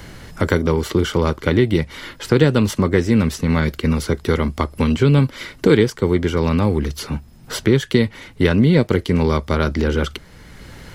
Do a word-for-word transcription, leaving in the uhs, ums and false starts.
А когда услышала от коллеги, что рядом с магазином снимают кино с актером Пак Вон Джуном, то резко выбежала на улицу. В спешке Ян Ми опрокинула аппарат для жарки